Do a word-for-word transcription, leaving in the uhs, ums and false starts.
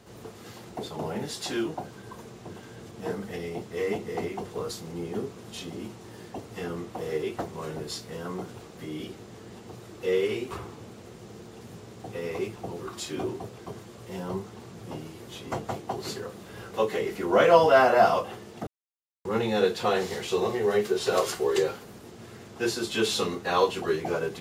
So minus two M A A A plus mu G M A minus M B A A over two M B G equals zero. Okay, if you write all that out, I'm running out of time here, so let me write this out for you. This is just some algebra you got to do.